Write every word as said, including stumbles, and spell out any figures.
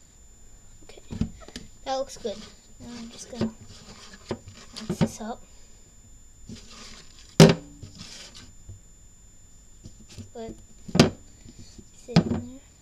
Okay, that looks good. Now I'm just gonna mix this up. But sit in there.